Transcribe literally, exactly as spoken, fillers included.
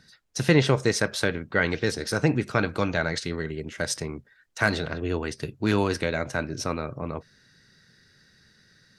to finish off this episode of Growing a Business, I think we've kind of gone down actually a really interesting tangent, as we always do. We always go down tangents on our on our